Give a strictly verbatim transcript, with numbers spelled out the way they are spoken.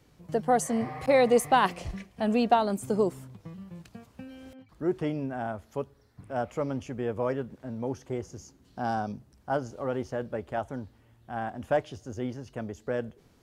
The person pare this back and rebalance the hoof. Routine uh, foot uh, trimming should be avoided in most cases. Um, as already said by Catherine, uh, infectious diseases can be spread